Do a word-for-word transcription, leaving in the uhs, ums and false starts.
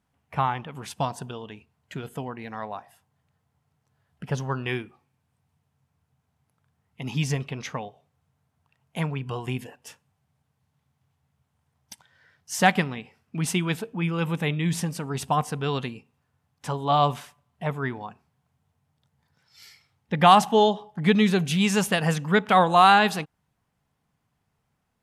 kind of responsibility to authority in our life because we're new and he's in control and we believe it. Secondly, we see with we live with a new sense of responsibility to love everyone. The gospel, the good news of Jesus that has gripped our lives and